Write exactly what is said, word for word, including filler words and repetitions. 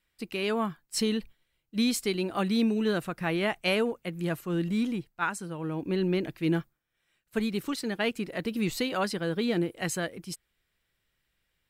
gaver til ligestilling og lige muligheder for karriere, er jo, at vi har fået ligelig barselsorlov mellem mænd og kvinder. Fordi det er fuldstændig rigtigt, at det kan vi jo se også i rederierne. Altså, de